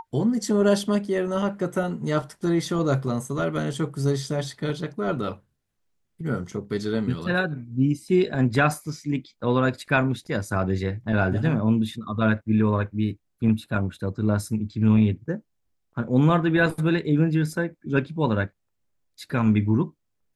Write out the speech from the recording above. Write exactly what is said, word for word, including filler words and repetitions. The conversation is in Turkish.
Onun için uğraşmak yerine hakikaten yaptıkları işe odaklansalar bence çok güzel işler çıkaracaklar da. Bilmiyorum, çok beceremiyorlar. Mesela D C yani Justice League olarak çıkarmıştı ya sadece herhalde değil mi? Aha. Onun dışında Adalet Birliği olarak bir film çıkarmıştı hatırlarsın iki bin on yedide. Hani onlar da biraz böyle Avengers'a rakip olarak çıkan bir grup.